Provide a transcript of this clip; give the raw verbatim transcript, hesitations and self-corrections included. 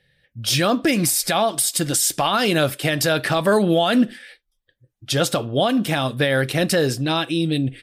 Jumping stomps to the spine of Kenta. Cover one. Just a one count there. Kenta is not even